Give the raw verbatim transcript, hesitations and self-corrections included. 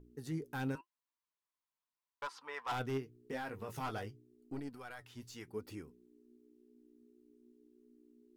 जी आनन्द रस्मे वादे प्यार वफालाई उनीद्वारा खिचिएको थियो।